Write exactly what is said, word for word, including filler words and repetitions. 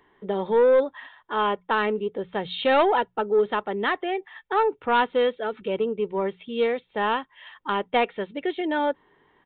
the whole uh, time dito sa show at pag-uusapan natin ang process of getting divorced here sa uh, Texas. Because you know,